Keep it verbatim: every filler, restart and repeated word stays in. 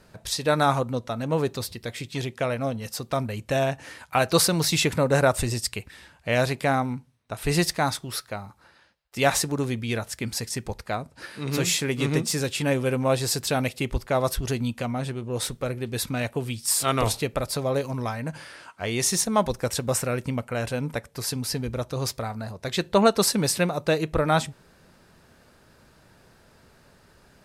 přidaná hodnota nemovitosti, tak všichni říkali, no něco tam dejte, ale to se musí všechno odehrát fyzicky. A já říkám, ta fyzická schůzka, já si budu vybírat, s kým se chci potkat, mm-hmm. což lidi mm-hmm. teď si začínají uvědomovat, že se třeba nechtějí potkávat s úředníkama, že by bylo super, kdyby jsme jako víc ano. prostě pracovali online. A jestli se mám potkat třeba s realitním makléřem, tak to si musím vybrat toho správného. Takže tohle to si myslím a to je i pro náš